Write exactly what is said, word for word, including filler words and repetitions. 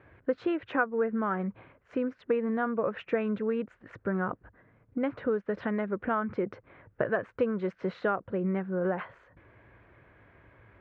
The chief trouble with mine seems to be the number of strange weeds that spring up, nettles that I never planted, but that sting just as sharply nevertheless.